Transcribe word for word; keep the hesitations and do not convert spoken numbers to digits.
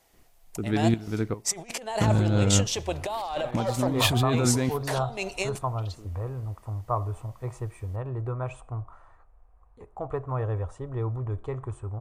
Amen. See, we cannot have a relationship with God apart from Christ coming in. Donc on parle de son exceptionnel. Les dommages seront complètement irréversibles et au bout de quelques secondes,